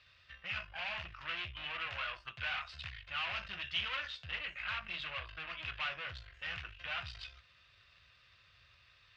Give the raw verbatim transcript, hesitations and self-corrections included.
They have all the great motor oils, the best. Now, I went to the dealers. They didn't have these oils. They want you to buy theirs. They have the best